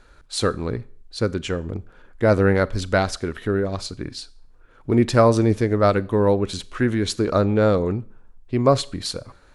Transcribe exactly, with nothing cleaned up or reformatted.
"Certainly," said the German, gathering up his basket of curiosities. "When he tells anything about a girl which is previously unknown, he must be so."